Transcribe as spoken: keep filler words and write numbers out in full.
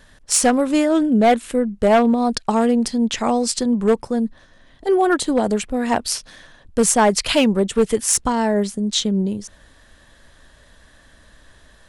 Somerville, Medford, Belmont, Arlington, Charleston, Brooklyn, and one or two others, perhaps, besides Cambridge with its spires and chimneys.